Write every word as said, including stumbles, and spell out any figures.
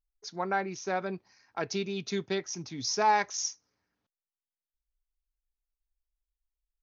one ninety-seven, a T D, two picks, and two sacks.